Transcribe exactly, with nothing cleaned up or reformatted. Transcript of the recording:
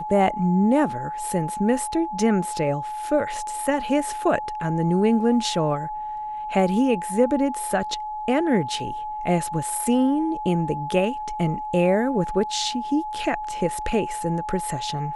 that never since Mister Dimmesdale first set his foot on the New England shore had he exhibited such energy as was seen in the gait and air with which he kept his pace in the procession.